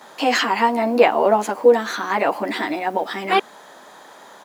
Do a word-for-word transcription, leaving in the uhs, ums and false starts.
โอเคค่ะถ้างั้นเดี๋ยวรอสักครู่นะคะเดี๋ยวค้นหาในระบบให้นะ